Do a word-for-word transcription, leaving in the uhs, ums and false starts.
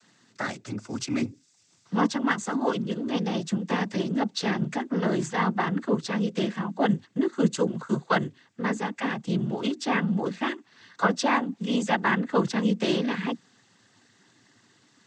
tại thành phố Hồ Chí Minh. Và trong mạng xã hội những ngày này chúng ta thấy ngập tràn các lời rao bán khẩu trang y tế kháng khuẩn, nước khử trùng, khử khuẩn mà giá cả thì mỗi trang mỗi khác. Có trang ghi giá bán khẩu trang y tế là hai